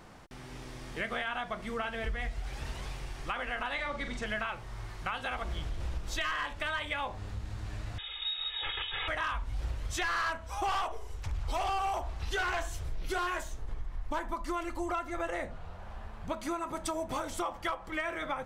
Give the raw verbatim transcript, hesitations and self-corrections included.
ये कोई आ रहा है बग्गी उड़ाने मेरे पे। ला बेटा डालेगा बग्गी पीछे, ले डाल डाल जरा बग्गी। चल कल आई आओ बेटा, चल। हो हो यस यस भाई, बग्गी वाले को उड़ा दिया मैंने। बग्गी वाला बच्चा, वो भाई साहब क्या प्लेयर है भाई।